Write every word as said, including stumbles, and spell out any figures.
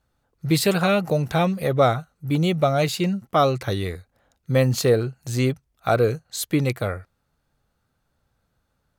बिसोरहा गंथाम एबा बिनि बाङाइसिन पाल थायो: मेनसेल, जिब आरो स्पिनेकर।